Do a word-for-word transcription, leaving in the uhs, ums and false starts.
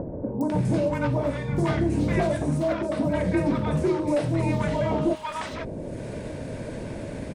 When I'm pouring the work, doing this is just, that's what I do. See you with me when I'm